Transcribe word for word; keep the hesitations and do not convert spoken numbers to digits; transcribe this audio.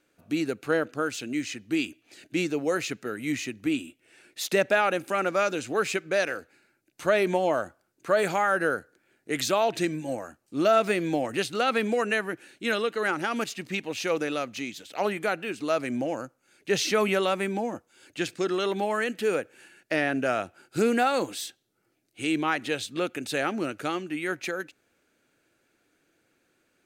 Be the prayer person you should be. Be the worshiper you should be. Step out in front of others. Worship better. Pray more. Pray harder. Exalt him more. Love him more. Just love him more. Never, you know, look around. How much do people show they love Jesus? All you got to do is love him more. Just show you love him more. Just put a little more into it. And uh, who knows? He might just look and say, I'm going to come to your church.